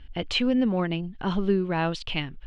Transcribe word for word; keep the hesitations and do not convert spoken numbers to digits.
At two in the morning, a halloo roused camp.